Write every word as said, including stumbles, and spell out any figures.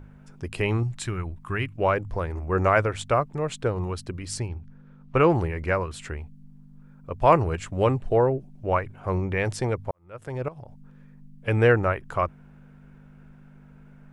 They came to a great wide plain where neither stock nor stone was to be seen, but only a gallows tree, upon which one poor wight hung dancing upon nothing at all, and their knight caught